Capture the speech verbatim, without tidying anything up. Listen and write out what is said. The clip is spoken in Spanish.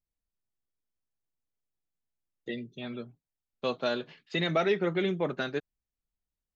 Entiendo. Total. Sin embargo, yo creo que lo importante